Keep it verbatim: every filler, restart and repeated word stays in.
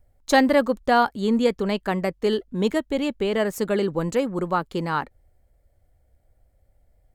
சந்திரகுப்தா இந்தியத் துணைக் கண்டத்தில் மிகப்பெரிய பேரரசுகளில் ஒன்றை உருவாக்கினார்.